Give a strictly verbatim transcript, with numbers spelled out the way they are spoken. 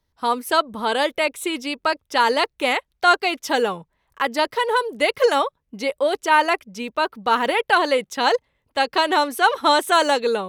हम सभ भरल टैक्सी जीपक चालककेँ तकैत छलहुँ आ जखन हम देखलहुँ जे ओ चालक जीपक बाहरे टहलैत छल तखन हमसभ हँसऽ लगलहुँ।